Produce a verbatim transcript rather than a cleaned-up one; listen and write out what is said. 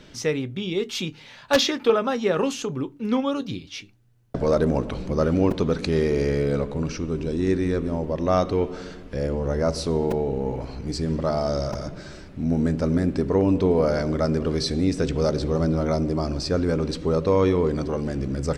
Serie B e C, ha scelto la maglia rossoblu numero dieci. Può dare molto, può dare molto perché l'ho conosciuto già ieri, abbiamo parlato, è un ragazzo, mi sembra mentalmente pronto, è un grande professionista, ci può dare sicuramente una grande mano sia a livello di spogliatoio e naturalmente in mezzo al